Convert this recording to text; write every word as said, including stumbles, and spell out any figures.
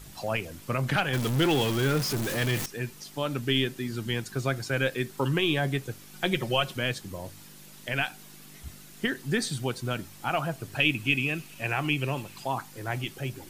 plan, but I'm kind of in the middle of this, and, and it's it's fun to be at these events because, like I said, it, for me, I get to I get to watch basketball, and I here this is what's nutty. I don't have to pay to get in, and I'm even on the clock, and I get paid to